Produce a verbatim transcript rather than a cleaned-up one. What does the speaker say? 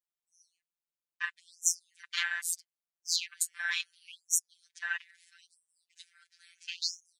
Happens in the past. She was nine years old daughter from the plantation.